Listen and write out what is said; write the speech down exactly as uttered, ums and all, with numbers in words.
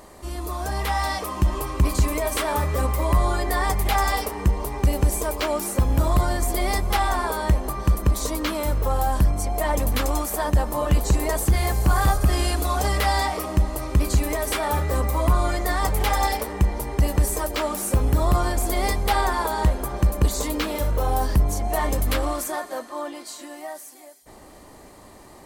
Лечу я слепо.